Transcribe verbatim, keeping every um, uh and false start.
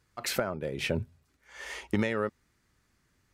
Foundation. You may remember